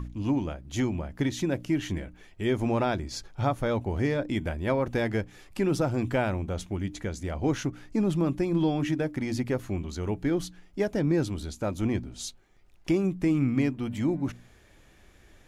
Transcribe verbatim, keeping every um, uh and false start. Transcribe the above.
Lula, Dilma, Cristina Kirchner, Evo Morales, Rafael Correa e Daniel Ortega, que nos arrancaram das políticas de arroxo e nos mantêm longe da crise que afunda os europeus e até mesmo os Estados Unidos. Quem tem medo de Hugo